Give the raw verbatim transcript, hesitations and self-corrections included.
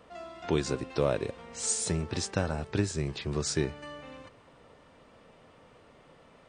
pois a vitória sempre estará presente em você.